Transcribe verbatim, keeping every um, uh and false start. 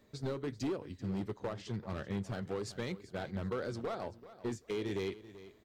There's no big deal. You can leave a question on our Anytime Voice Bank. That number as well is eight eight eight,